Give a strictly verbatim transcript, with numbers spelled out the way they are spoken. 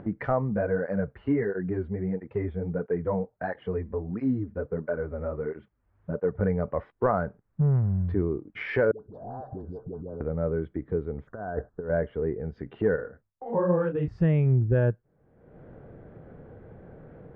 become better, and appear gives me the indication that they don't actually believe that they're better than others, that they're putting up a front hmm. to show that they're better than others because, in fact, they're actually insecure. Or are they saying that